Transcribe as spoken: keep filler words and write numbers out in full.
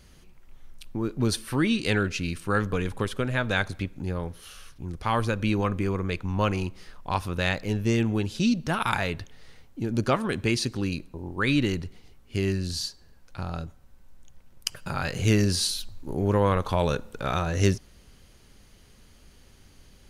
was free energy for everybody. Of course, couldn't have that because people, you know, the powers that be want to be able to make money off of that. And then when he died, you know, the government basically raided his, uh, uh, his, what do I want to call it? Uh, his